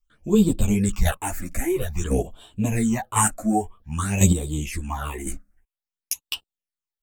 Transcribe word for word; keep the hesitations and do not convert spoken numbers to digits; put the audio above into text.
wĩ gĩtarũ-inĩ kĩa Afrika ya irathĩro na raiya akuo maragia gĩcumari.